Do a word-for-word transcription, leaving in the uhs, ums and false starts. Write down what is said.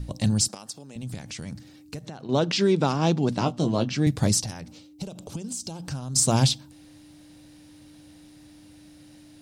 and responsible manufacturing. Get that luxury vibe without the luxury price tag. Hit up quince.com slash